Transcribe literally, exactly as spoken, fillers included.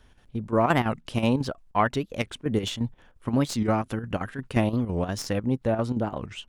He brought out Kane's Arctic expedition, from which the author, Doctor Kane, realized seventy thousand dollars.